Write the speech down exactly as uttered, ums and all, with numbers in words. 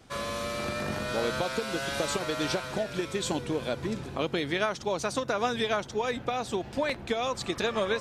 Bon, Button, de toute façon, avait déjà complété son tour rapide. En repris, virage trois. Ça saute avant le virage trois. Il passe au point de corde, ce qui est très mauvais.